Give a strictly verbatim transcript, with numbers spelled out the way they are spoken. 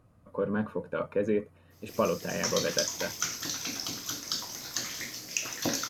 Akkor megfogta a kezét, és palotájába vezette.